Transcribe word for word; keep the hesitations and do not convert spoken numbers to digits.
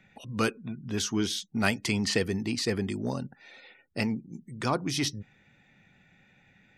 But this was nineteen seventy, seventy-one. And God was just